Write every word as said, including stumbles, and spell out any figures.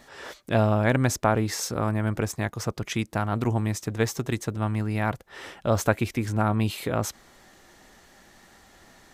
Hermes Paris, neviem presne ako sa to číta, na druhom mieste dvestotridsaťdva miliárd z takých tých známych